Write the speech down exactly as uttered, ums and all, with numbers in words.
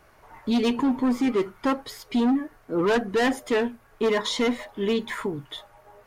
Il est composé de Top Spin, Roadbuster et leur chef Leadfoot.